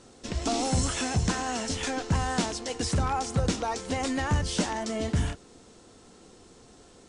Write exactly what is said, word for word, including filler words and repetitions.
Oh, her eyes, her eyes make the stars look like they're not shining.